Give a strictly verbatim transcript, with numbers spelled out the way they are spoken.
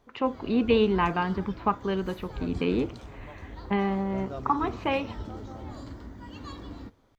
Çok iyi değiller bence. Mutfakları da çok iyi değil. Ee, ama şey